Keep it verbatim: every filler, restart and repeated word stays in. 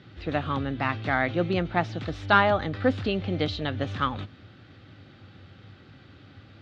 through the home and backyard. You'll be impressed with the style and pristine condition of this home.